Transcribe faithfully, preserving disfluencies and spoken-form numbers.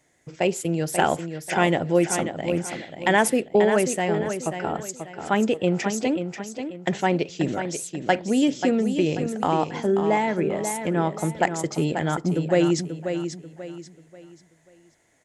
facing yourself, facing yourself trying to avoid, trying something. To avoid something. And as we and always as we say on this podcast, podcast, find it interesting, find it interesting and find it humorous. Find it like we as human like beings human are beings hilarious, are hilarious in our complexity, in our complexity and our, the ways, the ways, the ways, the ways.